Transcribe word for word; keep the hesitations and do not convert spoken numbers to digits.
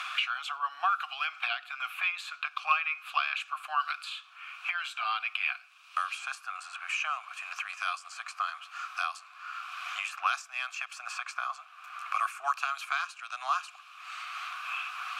Pressure has a remarkable impact in the face of declining flash performance. Here's Don again. Our systems, as we've shown, between the three thousand and six thousand, use less NAND chips than the six thousand, but are four times faster than the last one.